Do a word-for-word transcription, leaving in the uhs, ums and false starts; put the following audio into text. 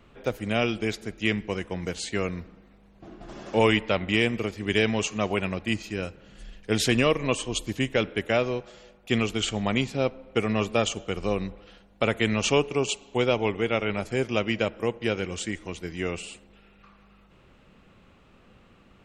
Al final de este tiempo de conversión, hoy también recibiremos una buena noticia. El Señor nos justifica el pecado, que nos deshumaniza, pero nos da su perdón, para que en nosotros pueda volver a renacer la vida propia de los hijos de Dios.